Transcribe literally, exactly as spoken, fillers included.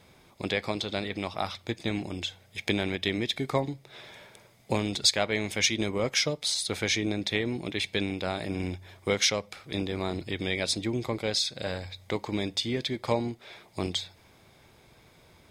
Und der konnte dann eben noch acht mitnehmen und ich bin dann mit dem mitgekommen. Und es gab eben verschiedene Workshops zu verschiedenen Themen und ich bin da in einen Workshop, in dem man eben den ganzen Jugendkongress äh, dokumentiert gekommen und